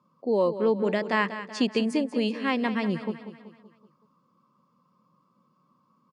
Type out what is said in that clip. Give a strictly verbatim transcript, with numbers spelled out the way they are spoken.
của Global Data chỉ tính riêng quý hai năm hai nghìn không trăm